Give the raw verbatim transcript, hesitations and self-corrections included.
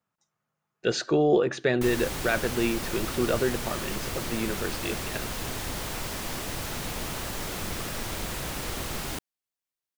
The school expanded rapidly to include other departments of the University of Kent.